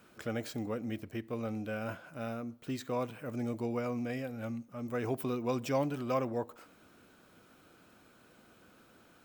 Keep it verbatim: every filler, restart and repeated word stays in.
clinics and go out and meet the people, and uh, um, please God, everything will go well in May, and I'm, I'm very hopeful that it will. John did a lot of work